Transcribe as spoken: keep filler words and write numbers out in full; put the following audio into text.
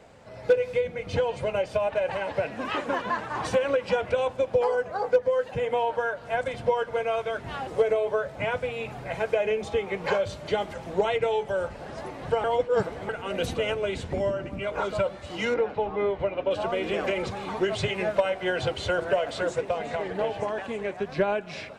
But it gave me chills when I saw that happen. Stanley jumped off the board, the board came over, Abby's board went over, went over. Abby had that instinct and just jumped right over, from over onto Stanley's board. It was a beautiful move, one of the most amazing things we've seen in five years of Surf Dog Surfathon competition. No barking at the judge.